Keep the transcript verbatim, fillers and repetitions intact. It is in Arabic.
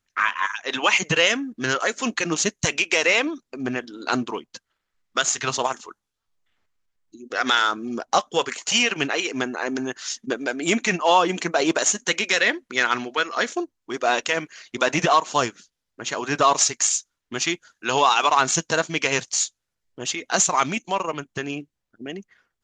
ع- الواحد رام من الايفون كانوا ستة جيجا رام من الاندرويد. بس كده صباح الفل. يبقى مع اقوى بكتير من اي من من م- م- يمكن اه يمكن بقى يبقى ستة جيجا رام يعني على الموبايل الايفون، ويبقى كام؟ يبقى دي دي ار خمسة، ماشي، او دي دي ار ستة، ماشي، اللي هو عباره عن ستة آلاف ميجا هرتز، ماشي، اسرع مية مره من التانيين، فاهماني؟